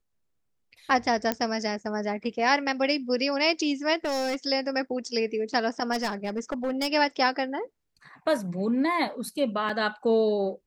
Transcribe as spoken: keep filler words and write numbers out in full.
अच्छा अच्छा, समझ आया समझ आया, ठीक है यार, मैं बड़ी बुरी हूं ना ये चीज में, तो इसलिए तो मैं पूछ लेती हूँ। चलो समझ आ गया। अब इसको भूनने के बाद क्या करना है? बस भूनना है, उसके बाद आपको